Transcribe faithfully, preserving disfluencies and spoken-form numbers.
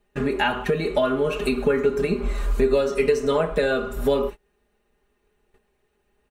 will be actually almost equal to three, because it is not uh,